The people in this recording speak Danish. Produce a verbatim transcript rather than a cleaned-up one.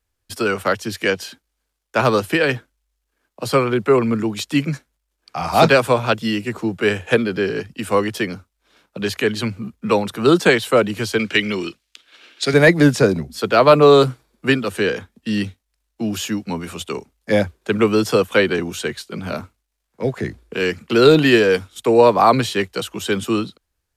Det er jo faktisk, at der har været ferie, og så er der lidt bøvl med logistikken. Aha. Så derfor har de ikke kunne behandle det i Folketinget. Og det skal ligesom, loven skal vedtages, før de kan sende pengene ud. Så den er ikke vedtaget nu? Så der var noget vinterferie i uge syv, må vi forstå. Ja. Den blev vedtaget fredag i uge seks, den her. Okay. Øh, glædelige, store varmecheck, der skulle sendes ud